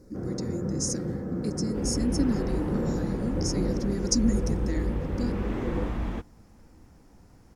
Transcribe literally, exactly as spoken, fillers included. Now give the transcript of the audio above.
we're doing this summer. It's in Cincinnati, Ohio, so you have to be able to make it there. But